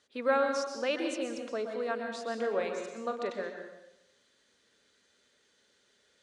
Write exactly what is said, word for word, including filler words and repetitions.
He rose, laid his hands playfully on her slender waist, and looked at her.